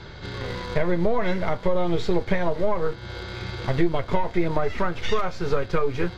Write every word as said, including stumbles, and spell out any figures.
Every morning I put on this little pan of water. I do my coffee in my French press, as I told you.